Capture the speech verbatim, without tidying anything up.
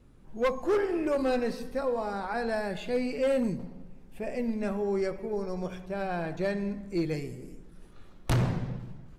وكل من استوى على شيء فإنه يكون محتاجا إليه.